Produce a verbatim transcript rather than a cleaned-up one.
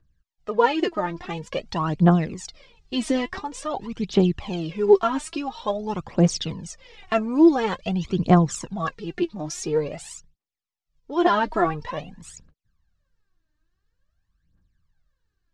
The way that growing pains get diagnosed is a consult with your G P, who will ask you a whole lot of questions and rule out anything else that might be a bit more serious. What are growing pains?